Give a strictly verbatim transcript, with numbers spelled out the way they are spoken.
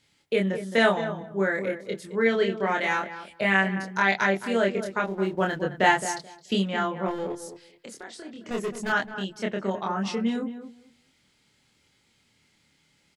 in the film where it, it's really brought out, and I, I feel like it's probably one of the best female roles, especially because it's not the typical ingenue